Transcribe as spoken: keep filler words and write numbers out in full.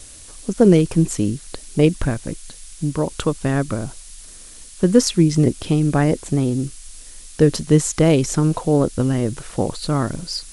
was the lay conceived, made perfect, and brought to a fair birth. For this reason it came by its name, though to this day some call it the Lay of the Four Sorrows.